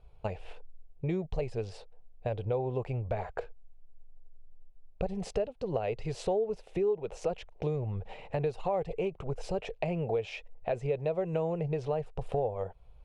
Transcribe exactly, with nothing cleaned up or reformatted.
life, new places, and no looking back. But instead of delight, his soul was filled with such gloom, and his heart ached with such anguish as he had never known in his life before.